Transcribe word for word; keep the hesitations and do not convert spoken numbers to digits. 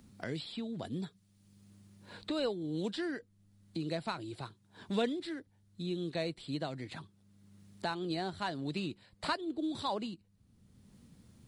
而修文呢？对武志应该放一放，文志应该提到日程。当年汉武帝贪功好利，